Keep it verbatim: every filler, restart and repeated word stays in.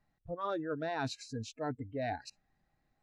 Put on your masks and start the gas.